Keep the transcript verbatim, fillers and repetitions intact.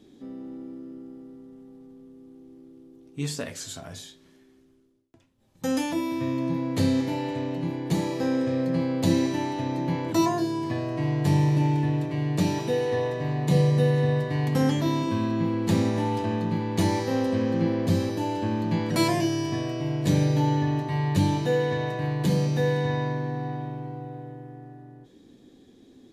Here's the exercise.